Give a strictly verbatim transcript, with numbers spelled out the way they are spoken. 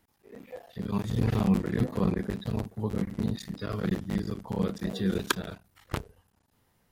Sinkugira inama mbere yo kwandika cyangwa kuvuga byinshi, byaba ari byiza ko watekereza cyane.